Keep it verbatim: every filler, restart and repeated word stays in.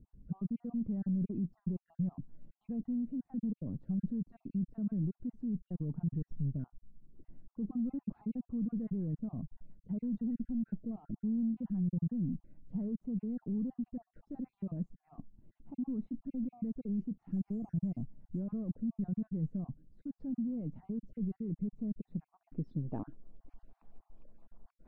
저비용 대안으로 입증됐다며 이것은 생산으로 전술적 이점을 높일 수 있다고 강조했습니다. 국방부는 관련 보도자료에서 자율주행 선박과 무인기 항공 등 자유체계에 오랜 기간 투자를 이어왔으며 향후 십팔 개월에서 이십사 개월 안에 여러 군 영역에서 수천 개의 자유체계를 배치할 것이라고 밝혔습니다.